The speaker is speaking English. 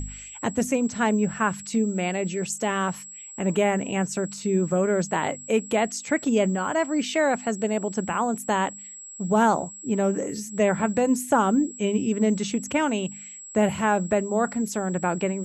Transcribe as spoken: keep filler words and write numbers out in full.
At the same time, you have to manage your staff and, again, answer to voters that it gets tricky, and not every sheriff has been able to balance that well. You know, there have been some, in, even in Deschutes County, that have been more concerned about getting